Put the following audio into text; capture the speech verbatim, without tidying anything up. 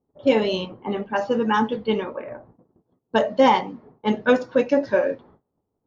carrying an impressive amount of dinnerware. But then an earthquake occurred.